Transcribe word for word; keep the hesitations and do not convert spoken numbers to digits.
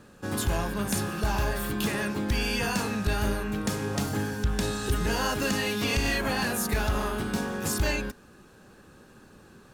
Twelve months of life can't be undone. Another year has gone.